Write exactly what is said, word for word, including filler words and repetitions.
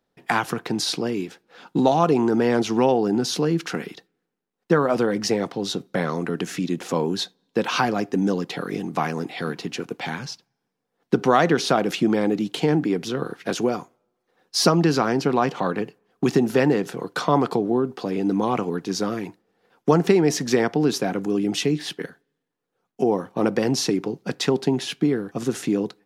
African slave, lauding the man's role in the slave trade. There are other examples of bound or defeated foes that highlight the military and violent heritage of the past. The brighter side of humanity can be observed as well. Some designs are lighthearted, with inventive or comical wordplay in the motto or design. One famous example is that of William Shakespeare. Or, on a bend sable, a tilting spear of the field